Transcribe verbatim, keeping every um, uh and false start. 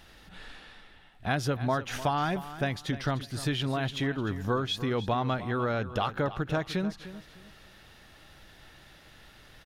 As of March fifth, thanks to Trump's decision last year to reverse the Obama-era DACA protections,